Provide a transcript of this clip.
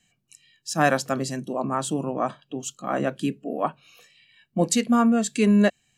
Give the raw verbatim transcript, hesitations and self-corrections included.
sairastamisen tuomaa surua, tuskaa ja kipua. Mutta sitten mä oon myöskin